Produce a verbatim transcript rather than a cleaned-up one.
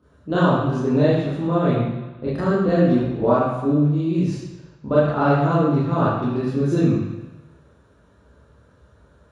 Now, this Ganesh of mine, I can't tell you what a fool he is, but I haven't the heart to dismiss him.